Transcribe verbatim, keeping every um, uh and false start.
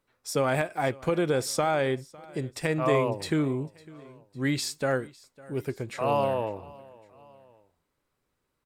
So I I put it aside, intending oh. to restart with a controller. Oh.